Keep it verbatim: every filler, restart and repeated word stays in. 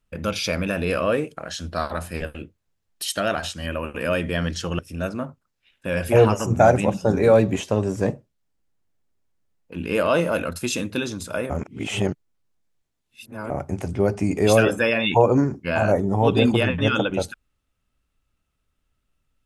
ما يقدرش يعملها الاي اي علشان تعرف هي ال- تشتغل، عشان هي لو الاي اي بيعمل شغل في لازمه، فيبقى في ايوه بس انت حرب ما عارف بين اصلا الاي اي بيشتغل ازاي؟ الاي اي الارتفيشال انتليجنس. ايوه. يعني مش آه، انت دلوقتي اي بيشتغل اي ازاي يعني؟ قائم على ان هو كودينج بياخد يعني الداتا ولا بتاعت. بيشتغل؟